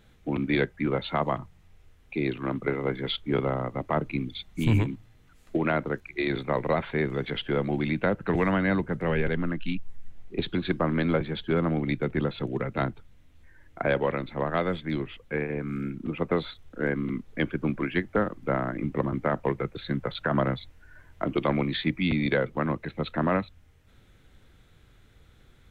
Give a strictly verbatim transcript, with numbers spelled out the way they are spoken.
un directiu de Saba, que és una empresa de gestió de, de pàrquings, i uh-huh. un altre que és del RACE, de gestió de mobilitat, que d'alguna manera el que treballarem aquí és principalment la gestió de la mobilitat i la seguretat. Llavors, a vegades dius, eh, nosaltres eh, hem fet un projecte d'implementar prop de tres-centes càmeres en tot el municipi i diràs, bueno, aquestes càmeres